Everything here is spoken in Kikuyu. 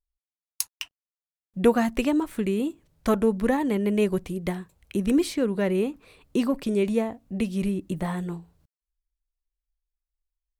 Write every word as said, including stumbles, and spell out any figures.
Ndũgatige maburi tondũ mbura nene nĩ gũtinda. Ithimi cia ũrugarĩ igũkinyĩria digrii ithano.